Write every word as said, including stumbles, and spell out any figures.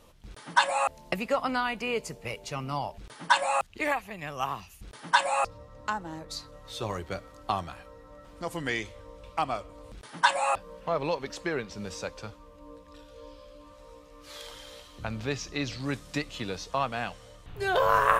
Have you got an idea to pitch or not? You're having a laugh. I'm out. Sorry, but I'm out. Not for me. I'm out. I have a lot of experience in this sector. And this is ridiculous. I'm out.